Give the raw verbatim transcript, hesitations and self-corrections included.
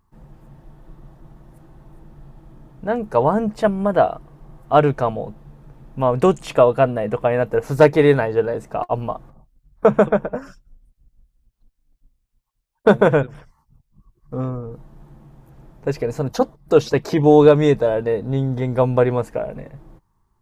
なんかワンチャンまだあるかも。まあ、どっちかわかんないとかになったらふざけれないじゃないですか、あんま。うん。確かにそのちょっとした希望が見えたらね、人間頑張りますからね。